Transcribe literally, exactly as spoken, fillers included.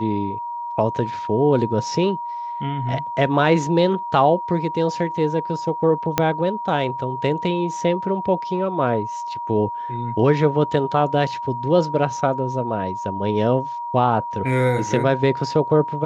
de falta de fôlego, assim, é, Uhum. é mais mental, porque tenho certeza que o seu corpo vai aguentar. Então, tentem ir sempre um pouquinho a mais. Tipo, Sim. hoje eu vou tentar dar, tipo, duas braçadas a mais, amanhã quatro. E você vai Aham. ver que o seu corpo